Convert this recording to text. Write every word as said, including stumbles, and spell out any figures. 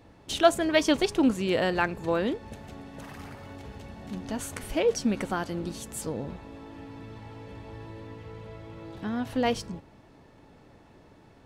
Entschlossen, in welche Richtung sie äh, lang wollen. Das gefällt mir gerade nicht so. Ah, vielleicht